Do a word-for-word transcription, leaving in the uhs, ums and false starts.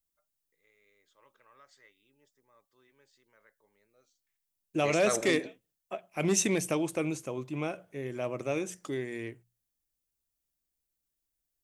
eh, solo que no la seguí, mi estimado. Tú dime si me recomiendas La verdad esta es última. que a, a mí sí me está gustando esta última. Eh, la verdad es que